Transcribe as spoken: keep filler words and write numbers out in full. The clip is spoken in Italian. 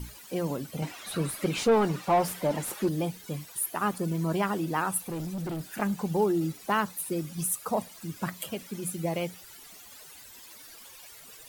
e oltre, su striscioni, poster, spillette, statue, memoriali, lastre, libri, francobolli, tazze, biscotti, pacchetti di sigarette.